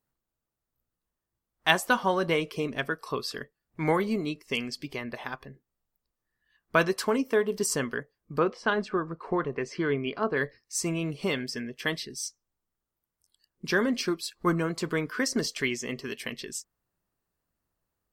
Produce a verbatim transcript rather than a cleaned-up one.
As the holiday came ever closer, more unique things began to happen. By the twenty-third of December, both sides were recorded as hearing the other singing hymns in the trenches. German troops were known to bring Christmas trees into the trenches.